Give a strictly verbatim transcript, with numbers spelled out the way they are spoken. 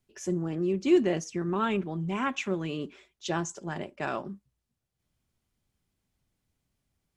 And when you do this, your mind will naturally just let it go.